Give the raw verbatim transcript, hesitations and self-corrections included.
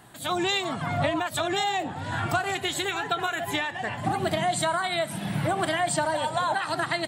المسؤولين المسؤولين قرية شريف اتدمرت سيادتك. لقمة العيش يا ريس، لقمة العيش يا ريس، راحوا ضحية